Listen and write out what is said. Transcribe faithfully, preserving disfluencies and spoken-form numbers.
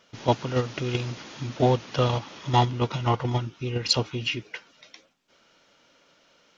Popular during both the Mamluk and Ottoman periods of Egypt.